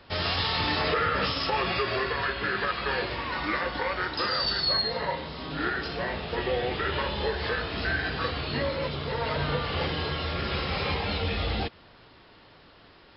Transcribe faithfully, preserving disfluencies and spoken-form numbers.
Personne ne peut m'arrêter maintenant. La planétaire est à moi. Les arbres monde est ma prochaine cible.